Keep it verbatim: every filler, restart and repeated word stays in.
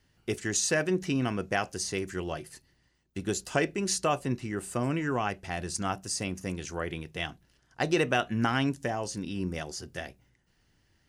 If you're seventeen, I'm about to save your life, because typing stuff into your phone or your iPad is not the same thing as writing it down. I get about nine thousand emails a day.